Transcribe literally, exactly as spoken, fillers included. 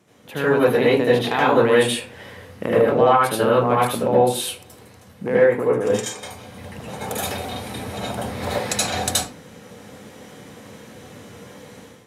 turn with an eighth inch Allen wrench, and it locks and unlocks the bolts very quickly.